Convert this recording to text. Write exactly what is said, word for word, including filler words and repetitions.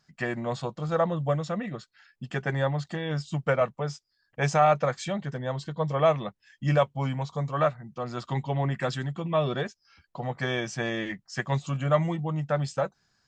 que nosotros éramos buenos amigos y que teníamos que superar pues esa atracción, que teníamos que controlarla y la pudimos controlar. Entonces con comunicación y con madurez, como que se, se construyó una muy bonita amistad